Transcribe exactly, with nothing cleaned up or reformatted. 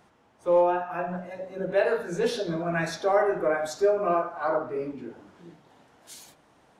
So I, I'm in a better position than when I started, but I'm still not out of danger.